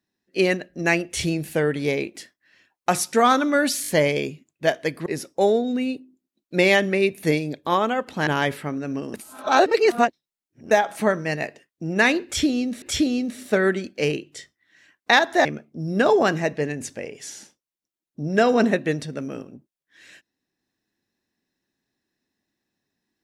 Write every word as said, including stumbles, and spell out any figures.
in nineteen thirty-eight. Astronomers say that the is only man-made thing on our planet from the moon. Let me get that for a minute. nineteen thirty-eight. At that time, no one had been in space. No one had been to the moon.